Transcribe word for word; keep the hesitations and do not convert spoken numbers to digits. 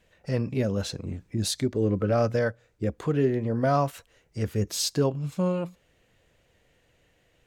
And yeah, listen, you, you scoop a little bit out of there, you put it in your mouth. If it's still,